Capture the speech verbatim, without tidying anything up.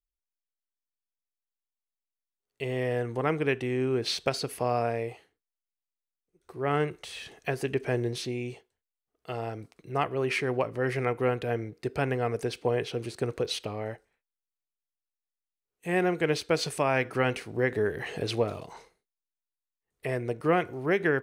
And what I'm going to do is specify Grunt as a dependency. I'm not really sure what version of Grunt I'm depending on at this point, so I'm just going to put star. And I'm going to specify Grunt rigor as well. And the Grunt rigor